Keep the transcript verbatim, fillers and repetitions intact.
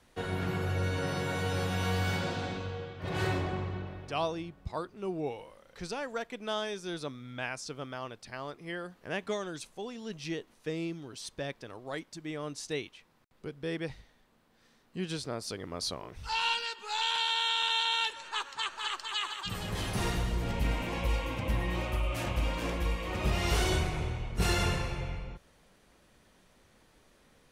Dolly Parton Award. Because I recognize there's a massive amount of talent here, and that garners fully legit fame, respect, and a right to be on stage. But baby, you're just not singing my song.